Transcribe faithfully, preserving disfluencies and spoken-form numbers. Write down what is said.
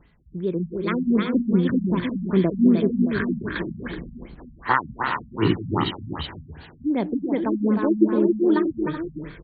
Wir den gleichen von der Erde in der Bitte von